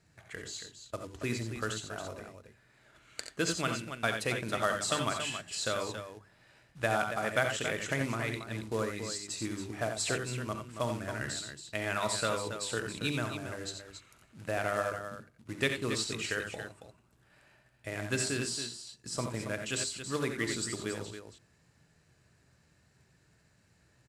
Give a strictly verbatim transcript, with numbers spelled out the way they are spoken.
actors of a pleasing personality. This one I've taken to heart so much so that I've actually I train my employees to have certain phone manners and also certain email manners that are ridiculously cheerful. And this is something that just really greases the wheels.